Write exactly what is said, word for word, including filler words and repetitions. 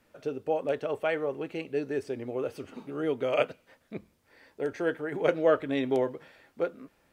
to the point they told Pharaoh, we can't do this anymore. That's the real God. Their trickery wasn't working anymore. But, but